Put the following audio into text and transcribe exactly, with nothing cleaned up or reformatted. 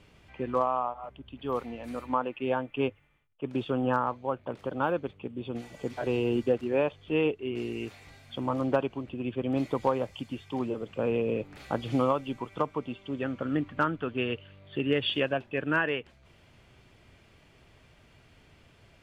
che lo ha tutti i giorni. È normale che anche che bisogna a volte alternare, perché bisogna dare idee diverse e insomma non dare punti di riferimento poi a chi ti studia, perché al giorno d'oggi purtroppo ti studiano talmente tanto che se riesci ad alternare